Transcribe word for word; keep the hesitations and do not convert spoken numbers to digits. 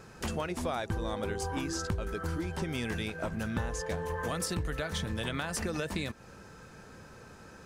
twenty-five kilometers east of the Cree community of Nemaska. Once in production, the Nemaska Lithium